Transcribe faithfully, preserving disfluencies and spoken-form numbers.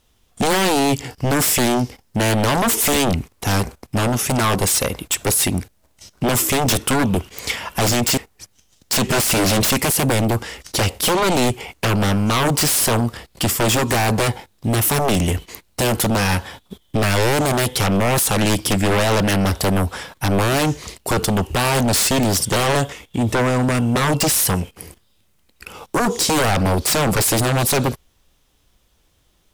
E aí, no fim, né, não no fim, tá? Não no final da série, tipo assim, no fim de tudo, a gente, tipo assim, a gente fica sabendo que aquilo ali é uma maldição que foi jogada na família. Tanto na, na Ana, né, que é a moça ali que viu ela, né, matando a mãe, quanto no pai, nos filhos dela. Então é uma maldição. O que é a maldição? Vocês não vão saber